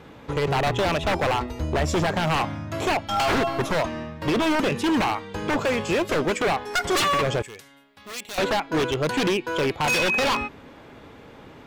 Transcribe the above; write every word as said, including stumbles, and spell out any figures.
可以达到这样的效果啦。来试一下看哈，跳，哦，不错，离得有点近吧，都可以直接走过去了，就是不掉下去。微调一下位置和距离，这一趴就 OK 了。